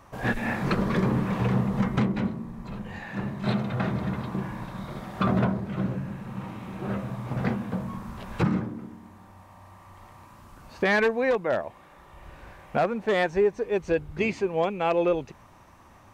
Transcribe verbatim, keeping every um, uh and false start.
Standard wheelbarrow. Nothing fancy. It's, it's a decent one, not a little